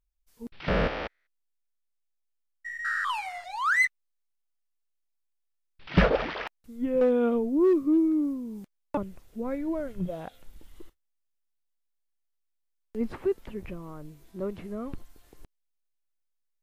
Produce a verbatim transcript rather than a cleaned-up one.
Yeah, woohoo! Why are you wearing that? It's Victor John, don't you know?